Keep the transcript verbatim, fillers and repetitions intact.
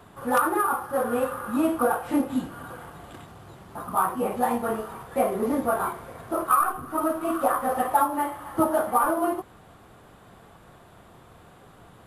फलाना अफसर ने ये करप्शन की, अखबार की हेडलाइन बनी, टेलीविजन बना, तो आप समझते क्या कर सकता हूँ मैं, तो अखबारों में